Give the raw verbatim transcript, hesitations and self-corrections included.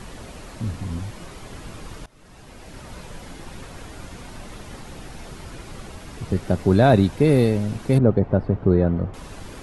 Mm-hmm. Espectacular. ¿Y qué, qué es lo que estás estudiando?